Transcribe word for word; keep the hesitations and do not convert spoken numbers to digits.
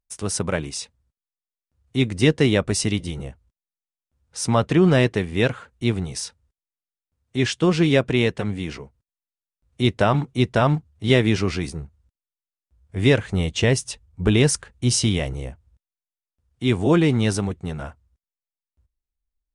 собрались. И где-то я посередине. Смотрю на это вверх и вниз. И что же я при этом вижу? И там, и там я вижу жизнь. Верхняя часть — блеск и сияние. И воля не замутнена.